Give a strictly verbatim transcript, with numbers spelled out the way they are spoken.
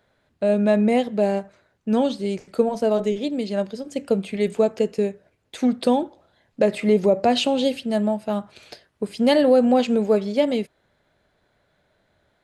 Euh, ma mère, bah non, j'ai commencé à avoir des rides, mais j'ai l'impression que c'est comme tu les vois peut-être euh, tout le temps, bah tu les vois pas changer finalement. Enfin, au final, ouais, moi je me vois vieillir, mais